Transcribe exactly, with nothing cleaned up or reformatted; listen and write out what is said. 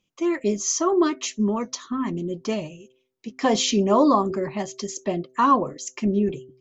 there is so much more time in a day because she no longer has to spend hours commuting.